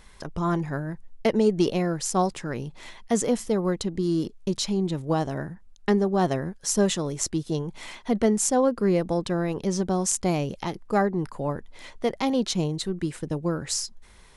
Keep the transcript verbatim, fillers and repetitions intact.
upon her. It made the air sultry, as if there were to be a change of weather, and the weather, socially speaking, had been so agreeable during Isabel's stay at Gardencourt that any change would be for the worse.